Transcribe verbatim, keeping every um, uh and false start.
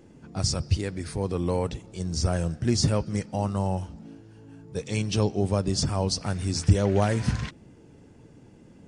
as appear before the Lord in Zion. Please help me honor the angel over this house and his dear wife.